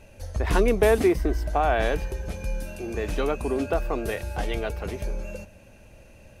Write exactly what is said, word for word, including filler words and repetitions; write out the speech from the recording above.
The hanging belt is inspired in the yoga kurunta from the Iyengar tradition.